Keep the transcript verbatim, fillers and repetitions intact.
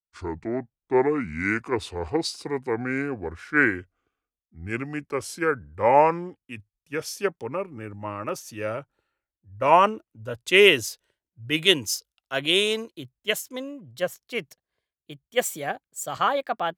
शतोत्तर एकसहस्रतमे वर्षे निर्मितस्य डान् इत्यस्य पुनर्निर्माणस्य Don the chess begins again इत्यस्मिन् जस्जित् इत्यस्य सहायकपात्रं